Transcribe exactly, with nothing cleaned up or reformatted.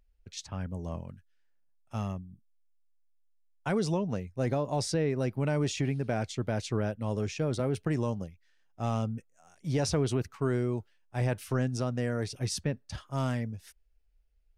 much time alone. Um, I was lonely. Like I'll, I'll say, like when I was shooting The Bachelor, Bachelorette, and all those shows, I was pretty lonely. Um, yes, I was with crew. I had friends on there. I, I spent time